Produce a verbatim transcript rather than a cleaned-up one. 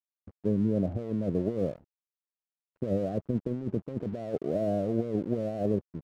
then you're in a whole nother world. So I think they need to think about uh, where, where all this is